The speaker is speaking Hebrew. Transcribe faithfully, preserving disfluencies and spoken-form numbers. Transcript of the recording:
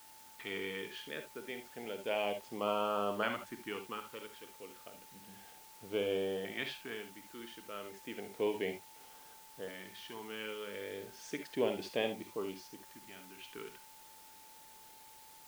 שני הצדדים צריכים לדעת מה, מה הם הציפיות, מה החלק של כל אחד. ויש ביטוי שבא מסטיבן קובי, שאומר, seek to understand before you seek to be understood.